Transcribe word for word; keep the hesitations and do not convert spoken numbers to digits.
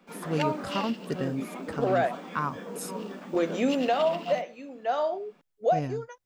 That's where your confidence comes Correct. out. When you know that you know what yeah. you know,